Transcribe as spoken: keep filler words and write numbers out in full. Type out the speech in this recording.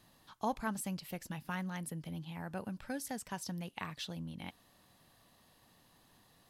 all promising to fix my fine lines and thinning hair, but when pros says custom, they actually mean it.